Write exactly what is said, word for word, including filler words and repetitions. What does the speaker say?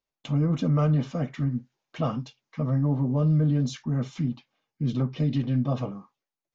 Toyota manufacturing plant, covering over one million square feet, is located in Buffalo.